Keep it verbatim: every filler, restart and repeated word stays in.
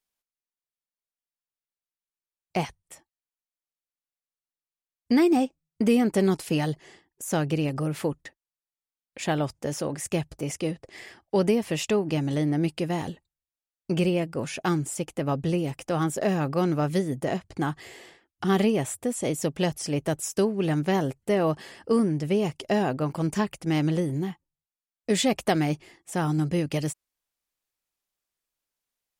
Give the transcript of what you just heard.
ett. Nej, nej, det är inte något fel, sa Gregor fort. Charlotte såg skeptisk ut och det förstod Emeline mycket väl. Gregors ansikte var blekt och hans ögon var vidöppna. Han reste sig så plötsligt att stolen välte och undvek ögonkontakt med Emeline. Ursäkta mig, sa han och bugade.